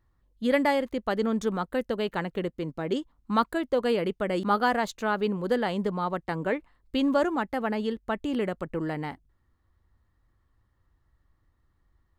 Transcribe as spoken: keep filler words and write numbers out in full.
இரண்டாயிரத்து பதினொன்று மக்கள் தொகை கணக்கெடுப்பின்படி, மக்கள் தொகை அடிப்படை மகாராஷ்டிராவின் முதல் ஐந்து மாவட்டங்கள் பின்வரும் அட்டவணையில் பட்டியலிடப்பட்டுள்ளன.